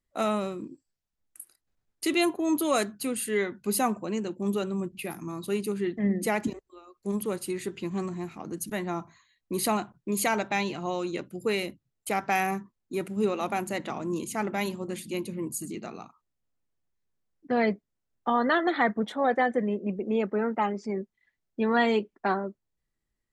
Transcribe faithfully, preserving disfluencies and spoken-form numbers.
呃，这边工作就是不像国内的工作那么卷嘛，所以就是嗯家庭和工作其实是平衡的很好的。基本上你上了你下了班以后也不会加班，也不会有老板再找你，下了班以后的时间就是你自己的了。对，哦，那那还不错，这样子你你你也不用担心，因为呃